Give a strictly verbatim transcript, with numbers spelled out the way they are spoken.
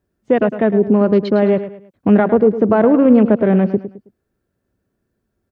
Сэр, рассказывает молодой человек, он работает с оборудованием, которое носит